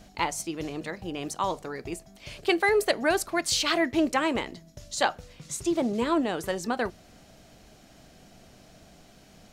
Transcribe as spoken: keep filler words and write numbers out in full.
as Steven named her, he names all of the rubies, confirms that rose quartz shattered pink diamond. So, Steven now knows that his mother